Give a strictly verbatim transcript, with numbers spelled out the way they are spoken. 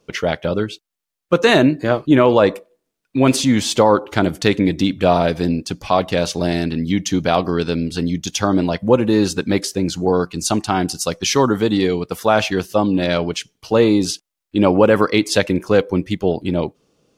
attract others. But then, yeah. you know, like once you start kind of taking a deep dive into podcast land and YouTube algorithms, and you determine like what it is that makes things work. And sometimes it's like the shorter video with the flashier thumbnail, which plays, you know, whatever eight second clip when people, you know,